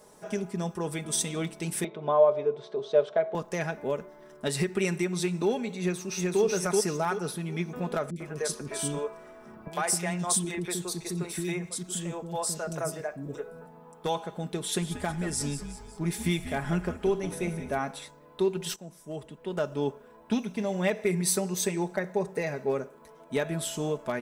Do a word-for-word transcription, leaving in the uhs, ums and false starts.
aquilo que não provém do Senhor e que tem feito mal à vida dos teus servos, cai por terra agora. Nós repreendemos em nome de Jesus, Jesus todas as ciladas do inimigo contra a vida dessa pessoa. Pai, se há em nosso meio pessoas que estão enfermas, que o Senhor possa trazer a cura. Toca com teu sangue carmesim, purifica, arranca toda a enfermidade, todo desconforto, toda dor, tudo que não é permissão do Senhor cai por terra agora. E abençoa, Pai.